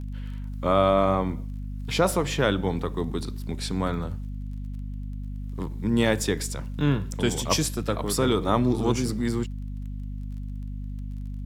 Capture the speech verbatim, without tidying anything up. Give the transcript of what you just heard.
Сейчас вообще альбом такой будет максимально не о тексте. Mm, то есть а, чисто такой. Абсолютно. А, вот из, из